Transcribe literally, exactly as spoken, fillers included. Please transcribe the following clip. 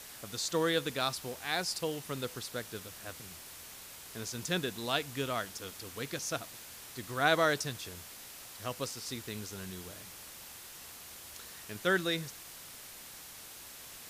of the story of the gospel as told from the perspective of heaven. And it's intended, like good art, to, to wake us up, to grab our attention, to help us to see things in a new way. And thirdly,